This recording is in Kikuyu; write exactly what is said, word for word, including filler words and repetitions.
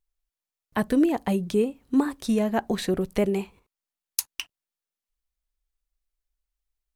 Atumia aingĩ makiaga ũcũrũ tene